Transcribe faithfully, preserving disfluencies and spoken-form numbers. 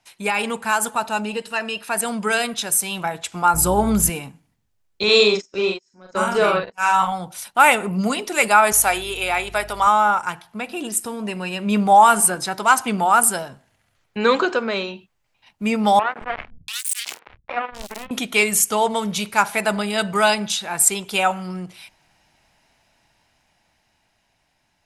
E aí, no caso, com a tua amiga, tu vai meio que fazer um brunch, assim, vai tipo umas onze. Isso, isso, umas Ah, onze horas. legal. Ah, é muito legal isso aí. E aí vai tomar. a- Como é que eles tomam de manhã? Mimosa. Já tomaste mimosa? Nunca tomei. Mimosa é um drink que eles tomam de café da manhã brunch, assim, que é um